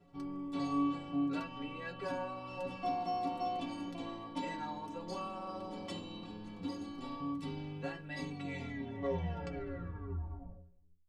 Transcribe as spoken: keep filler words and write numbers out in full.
Lovely a girl in all the world than making